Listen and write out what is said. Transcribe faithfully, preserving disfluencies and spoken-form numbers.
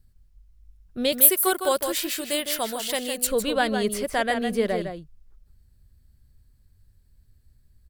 মেক্সিকোর পথশিশুদের সমস্যা নিয়ে ছবি বানিয়েছে তারা নিজেরাই।